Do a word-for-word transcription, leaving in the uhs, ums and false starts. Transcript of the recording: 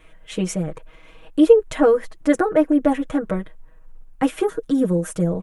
she said. "Eating toast does not make me better-tempered. I feel evil still.